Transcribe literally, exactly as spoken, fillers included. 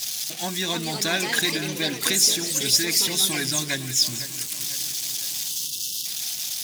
environnementale crée de nouvelles pressions de sélection sur les organismes.